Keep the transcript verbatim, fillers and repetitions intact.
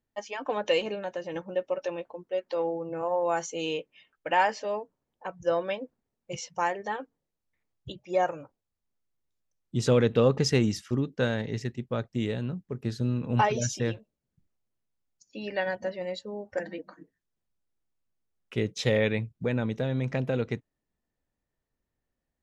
Natación, como te dije, la natación es un deporte muy completo. Uno hace brazo, abdomen, espalda y pierna. Y sobre todo que se disfruta ese tipo de actividad, ¿no? Porque es un, un Ay, placer. sí, sí, la natación es súper rico. Qué chévere. Bueno, a mí también me encanta lo que